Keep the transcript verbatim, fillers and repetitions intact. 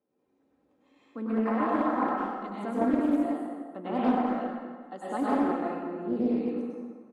When you're at a park and somebody says, banana bread, a sign of what you need.